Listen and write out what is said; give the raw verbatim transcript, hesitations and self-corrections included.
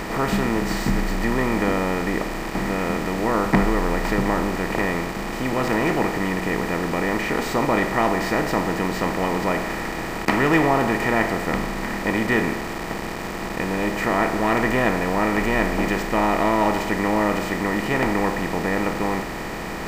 person that's, that's doing the, the the the work, or whoever, like say Martin Luther King, he wasn't able to communicate with everybody. I'm sure somebody probably said something to him at some point, was like, really wanted to connect with him, and he didn't. And then they tried, wanted again, and they wanted again, and he just thought, oh, I'll just ignore, I'll just ignore. You can't ignore people. They ended up going